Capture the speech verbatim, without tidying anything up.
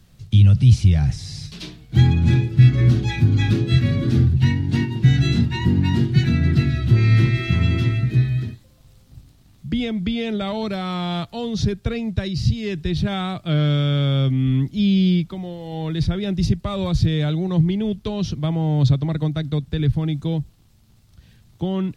y noticias. Bien, bien, la hora once treinta y siete ya, eh, y como les había anticipado hace algunos minutos, vamos a tomar contacto telefónico con